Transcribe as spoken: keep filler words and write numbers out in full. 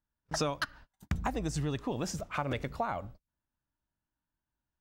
So I think this is really cool. This is how to make a cloud.